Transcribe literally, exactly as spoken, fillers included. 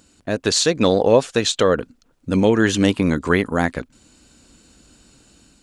At the signal, off they started, the motors making a great racket.